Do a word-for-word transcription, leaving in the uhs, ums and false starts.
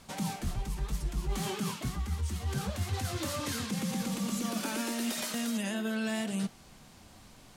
So I am never letting